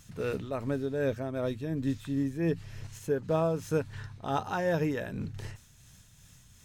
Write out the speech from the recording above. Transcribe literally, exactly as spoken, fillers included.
de l'armée de l'air américaine d'utiliser ces bases aériennes.